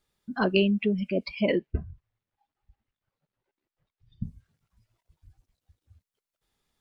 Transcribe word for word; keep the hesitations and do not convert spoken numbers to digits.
again to get help.